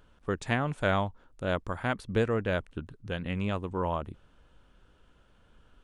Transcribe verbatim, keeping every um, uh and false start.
For a town fowl, they are perhaps better adapted than any other variety.